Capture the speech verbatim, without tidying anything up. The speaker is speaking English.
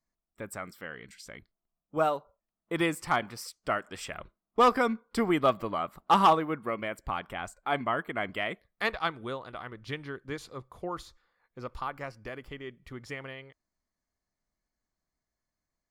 That sounds very interesting. Well, it is time to start the show. Welcome to We Love the Love, a Hollywood romance podcast. I'm Mark, and I'm gay. And I'm Will, and I'm a ginger. This, of course, is a podcast dedicated to examining